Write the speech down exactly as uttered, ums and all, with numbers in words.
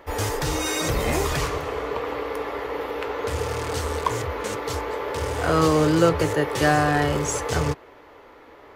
Oh, look at that, guys. Um,